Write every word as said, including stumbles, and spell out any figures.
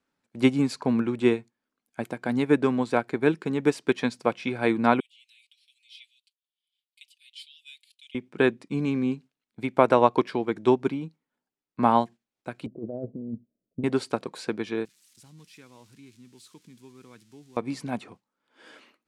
v dedinskom ľude aj taká nevedomosť, aké veľké nebezpečenstva číhajú na ľudí, na ich duchovný život. Keď aj človek, ktorý pred inými vypadal ako človek dobrý, mal takýto vážny nedostatok v sebe, že zamlčiaval hriech, nebol schopný dôverovať Bohu a vyznať ho.